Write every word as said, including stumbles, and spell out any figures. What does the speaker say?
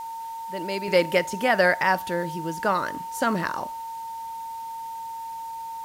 that maybe they'd get together after he was gone, somehow.